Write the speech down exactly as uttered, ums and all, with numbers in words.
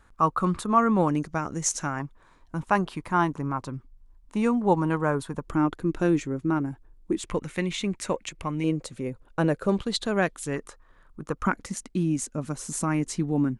I'll come tomorrow morning about this time, and thank you kindly, madam." The young woman arose with a proud composure of manner, which put the finishing touch upon the interview, and accomplished her exit with the practised ease of a society woman.